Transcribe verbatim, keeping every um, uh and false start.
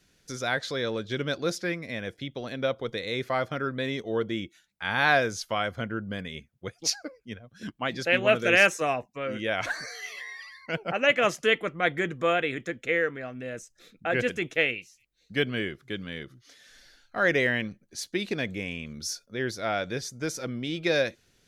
This is actually a legitimate listing, and if people end up with the A five hundred mini or the As five hundred mini, which, you know, might just they be one of those... They left an S off, but... Yeah. I think I'll stick with my good buddy who took care of me on this, uh, just in case. Good move. Good move. All right, Aaron. Speaking of games, there's uh, this this Amiga